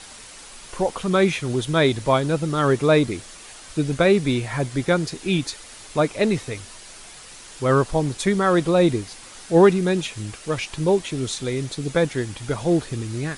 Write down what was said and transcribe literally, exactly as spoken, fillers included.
Proclamation was made by another married lady that the baby had begun to eat like anything, whereupon the two married ladies already mentioned rushed tumultuously into the bedroom to behold him in the act.